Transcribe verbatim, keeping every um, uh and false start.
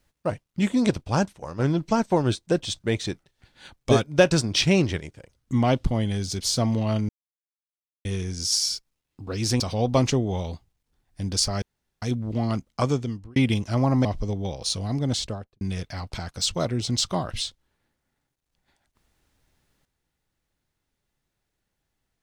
Right. You can get the platform. I mean, the platform is, that just makes it, but that, that doesn't change anything. My point is, if someone is raising a whole bunch of wool and decides, I want, other than breeding, I want to make off of the wool. So I'm going to start to knit alpaca sweaters and scarves.